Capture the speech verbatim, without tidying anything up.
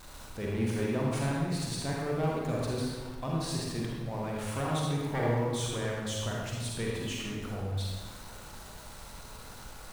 They leave their young families to stagger about the gutters unassisted while they frowsily quarrel and swear and scratch and spit at street corners.